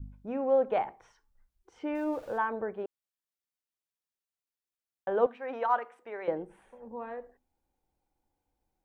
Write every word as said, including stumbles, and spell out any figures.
you will get two Lamborghini, a luxury yacht experience. What?